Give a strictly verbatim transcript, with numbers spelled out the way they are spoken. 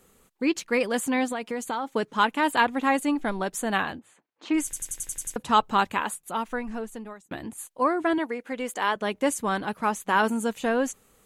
Reach great listeners like yourself with podcast advertising from Libsyn Ads. Choose top podcasts offering host endorsements, or run a reproduced ad like this one across thousands of shows